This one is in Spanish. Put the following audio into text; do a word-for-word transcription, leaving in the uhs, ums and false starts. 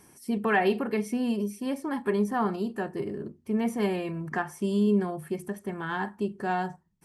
Sí, por ahí, porque sí, sí es una experiencia bonita. te- tienes em, casino, fiestas temáticas.